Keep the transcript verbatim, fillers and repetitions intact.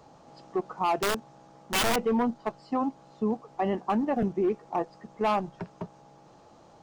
Blockade nahm der Demonstrationszug einen anderen Weg als geplant.